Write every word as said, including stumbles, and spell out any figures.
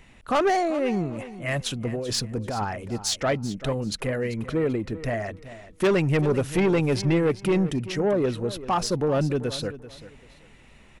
"Coming!" answered the voice of the guide, its strident tones carrying clearly to Tad, filling him with a feeling as near akin to joy as was possible under the surface.